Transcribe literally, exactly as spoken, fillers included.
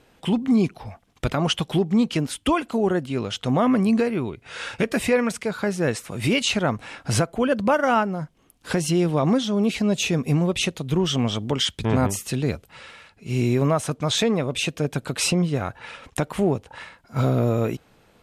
клубнику. Потому что клубники столько уродило, что мама не горюй. Это фермерское хозяйство. Вечером заколят барана хозяева. Мы же у них и ночуем. И мы вообще-то дружим уже больше пятнадцати угу. лет. И у нас отношения, вообще-то, это как семья. Так вот, э,